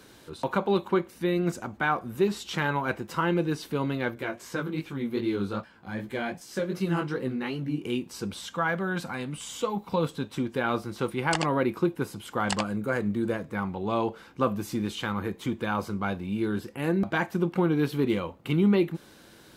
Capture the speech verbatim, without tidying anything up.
A couple of quick things about this channel. At the time of this filming, I've got seventy-three videos up. I've got one thousand seven hundred ninety-eight subscribers. I am so close to two thousand, so if you haven't already, click the subscribe button. Go ahead and do that down below. Love to see this channel hit two thousand by the year's end. Back to the point of this video. Can you make